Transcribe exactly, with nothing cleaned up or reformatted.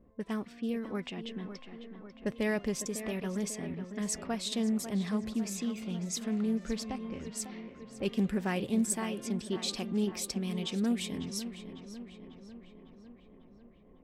without fear or judgment. The therapist is there to listen, ask questions, and help you see things from new perspectives. They can provide insights and teach techniques to manage emotions.